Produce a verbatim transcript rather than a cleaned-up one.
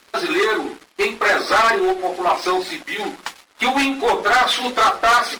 brasileiro, empresário ou população civil, que o encontrasse, o tratasse